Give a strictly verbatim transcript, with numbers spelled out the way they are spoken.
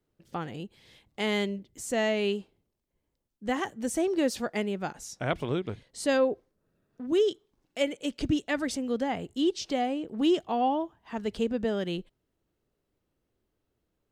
funny, and say that the same goes for any of us. Absolutely. So we, and it could be every single day. Each day, we all have the capability